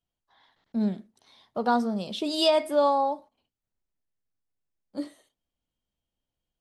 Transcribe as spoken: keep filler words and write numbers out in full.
嗯，我告诉你是椰子哦。